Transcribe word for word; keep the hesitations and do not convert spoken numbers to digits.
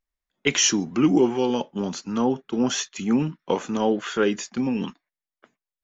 Ik soe bliuwe wolle oant no tongersdeitejûn of no freedtemoarn.